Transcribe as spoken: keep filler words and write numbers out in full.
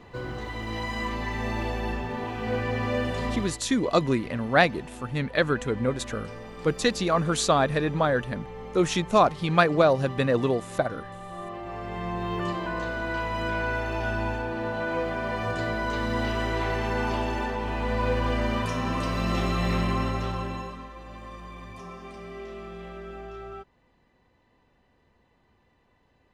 He was too ugly and ragged for him ever to have noticed her, but Titty on her side had admired him, though she thought he might well have been a little fatter.